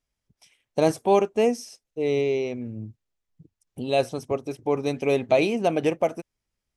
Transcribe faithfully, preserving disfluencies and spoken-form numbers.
Transportes, em, los transportes por dentro del país, la mayor parte